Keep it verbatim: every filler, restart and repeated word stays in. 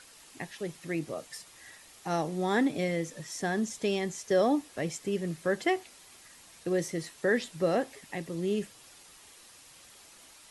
actually three books. Uh, one is A Sun Stands Still by Steven Furtick. It was his first book, I believe,